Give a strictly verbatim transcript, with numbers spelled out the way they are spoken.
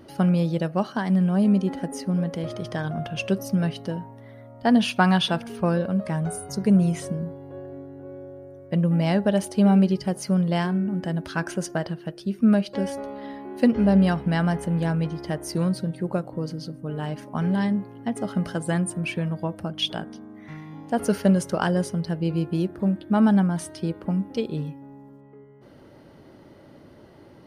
von mir jede Woche eine neue Meditation, mit der ich dich darin unterstützen möchte, deine Schwangerschaft voll und ganz zu genießen. Wenn du mehr über das Thema Meditation lernen und deine Praxis weiter vertiefen möchtest, finden bei mir auch mehrmals im Jahr Meditations- und Yogakurse sowohl live online als auch in Präsenz im schönen Ruhrpott statt. Dazu findest du alles unter w w w punkt mama namaste punkt d e.